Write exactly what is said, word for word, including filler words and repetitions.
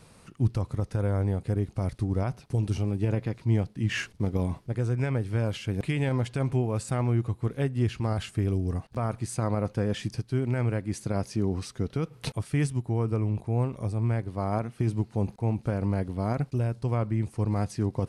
utakra terelni a kerékpártúrát, pontosan a gyerekek miatt is, meg, a, meg ez egy nem egy verseny. A kényelmes tempóval számoljuk, akkor egy és másfél óra. Bárki számára teljesíthető, nem regisztrációhoz kötött. A Facebook oldalunkon az a Megvár, facebook pont com per Megvár, lehet további információkat